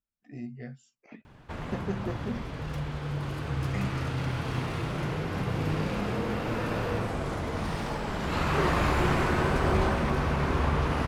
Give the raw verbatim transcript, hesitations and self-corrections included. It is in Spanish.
digas.